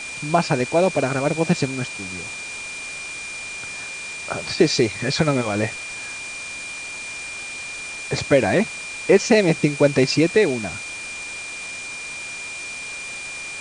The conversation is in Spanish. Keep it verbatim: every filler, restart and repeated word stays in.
más adecuado para grabar voces en un estudio. Sí, sí, eso no me vale. Espera, ¿eh? S M cincuenta y siete, una.